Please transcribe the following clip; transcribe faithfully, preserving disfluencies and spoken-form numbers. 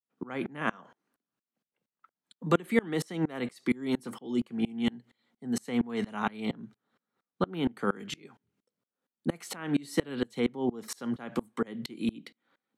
right now. But if you're missing that experience of Holy Communion in the same way that I am, let me encourage you. Next time you sit at a table with some type of bread to eat,